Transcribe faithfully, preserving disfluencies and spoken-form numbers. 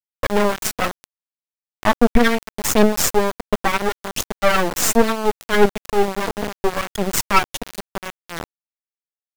no response. After hearing the same slow, the bottom of the barrel slowly turned between what we were working scotch